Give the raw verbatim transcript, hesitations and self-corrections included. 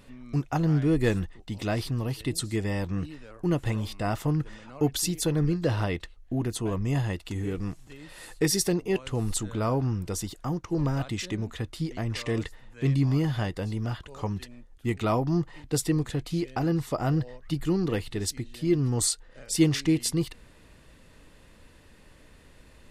und allen Bürgern die gleichen Rechte zu gewähren, unabhängig davon, ob sie zu einer Minderheit oder zur Mehrheit gehören. Es ist ein Irrtum zu glauben, dass sich automatisch Demokratie einstellt, wenn die Mehrheit an die Macht kommt. Wir glauben, dass Demokratie allen voran die Grundrechte respektieren muss. Sie entsteht nicht